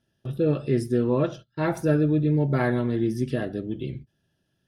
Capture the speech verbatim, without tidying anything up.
ازدواج حرف زده بودیم و برنامه ریزی کرده بودیم.